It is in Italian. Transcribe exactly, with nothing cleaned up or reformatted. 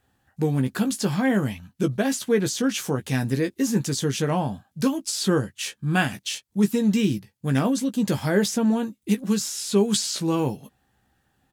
But when it comes to hiring, the best way to search for a candidate isn't to search at all. Don't search, match with Indeed. When I was looking to hire someone, it was so slow.